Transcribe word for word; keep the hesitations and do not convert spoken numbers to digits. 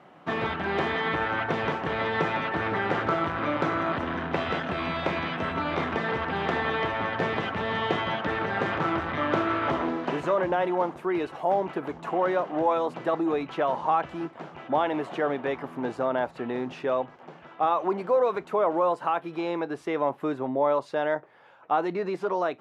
The Zone at ninety-one point three is home to Victoria Royals W H L hockey. My name is Jeremy Baker from the Zone Afternoon Show. Uh, when you go to a Victoria Royals hockey game at the Save on Foods Memorial Center, uh, they do these little like